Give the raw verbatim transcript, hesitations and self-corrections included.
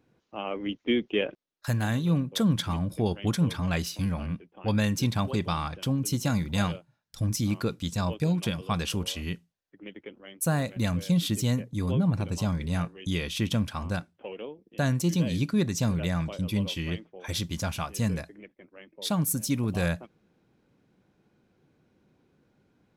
Uh, we do get 很难用正常或不正常来形容。我们经常会把中期降雨量统计一个比较标准化的数值。在两天时间有那么大的降雨量也是正常的，但接近一个月的降雨量平均值还是比较少见的。上次记录的